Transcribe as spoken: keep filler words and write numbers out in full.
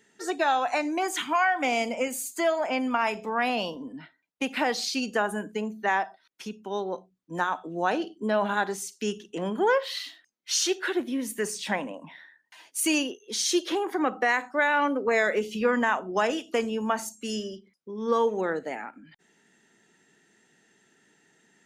ago, and Miz Harmon is still in my brain because she doesn't think that people not white know how to speak English. She could have used this training. See, she came from a background where if you're not white, then you must be lower than.